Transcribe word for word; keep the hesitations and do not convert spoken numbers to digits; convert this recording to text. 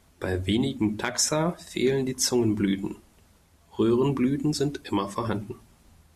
Bei wenigen Taxa fehlen die Zungenblüten, Röhrenblüten sind immer vorhanden.